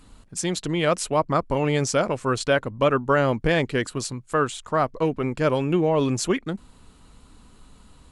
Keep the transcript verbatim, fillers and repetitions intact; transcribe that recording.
It seems to me I'd swap my pony and saddle for a stack of buttered brown pancakes with some first crop open kettle New Orleans sweetening.